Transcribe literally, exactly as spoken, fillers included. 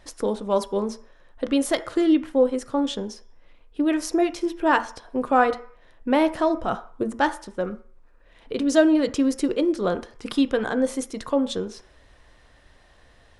as thought of Osborne's, had been set clearly before his conscience, he would have smote his breast and cried, mea culpa, with the best of them. It was only that he was too indolent to keep an unassisted conscience.